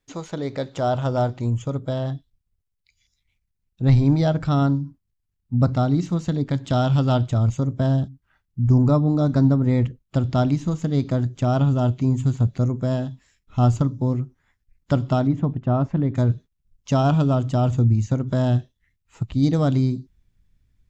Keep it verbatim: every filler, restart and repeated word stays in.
सौ से लेकर चार हज़ार तीन सौ रुपये। रहीम यार खान बतालीस सौ से लेकर चार हज़ार चार सौ रुपये। डूंगा बूंगा गंदम रेट तरतालीस सौ से लेकर चार हज़ार तीन सौ सत्तर रुपये। हासलपुर तरतालीस सौ पचास से लेकर चार हज़ार चार सौ बीस रुपये। फ़कीर वाली